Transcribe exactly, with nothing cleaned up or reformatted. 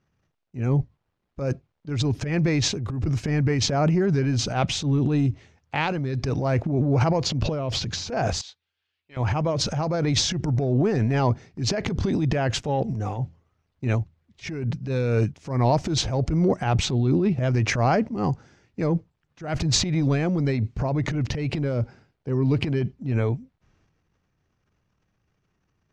you know, but there's a fan base, a group of the fan base out here that is absolutely adamant that like, well, how about some playoff success? You know, how about how about a Super Bowl win? Now, is that completely Dak's fault? No. You know, should the front office help him more? Absolutely. Have they tried? Well, you know, drafting CeeDee Lamb when they probably could have taken a, they were looking at, you know,